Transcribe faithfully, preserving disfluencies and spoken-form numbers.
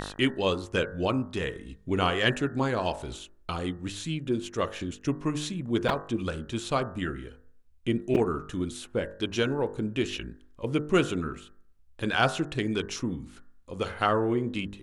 It was that one day, when I entered my office, I received instructions to proceed without delay to Siberia in order to inspect the general condition of the prisoners and ascertain the truth of the harrowing details.